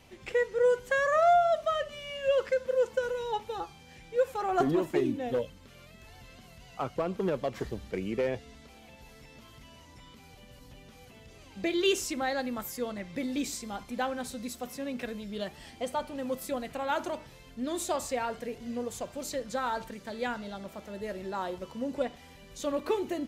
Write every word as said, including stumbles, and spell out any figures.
Che brutta roba, Nino, che brutta roba. Io farò la tua io fine. Penso a quanto mi ha fatto soffrire. Bellissima è l'animazione, bellissima, ti dà una soddisfazione incredibile. È stata un'emozione, tra l'altro non so se altri, non lo so, forse già altri italiani l'hanno fatta vedere in live. Comunque sono contentissima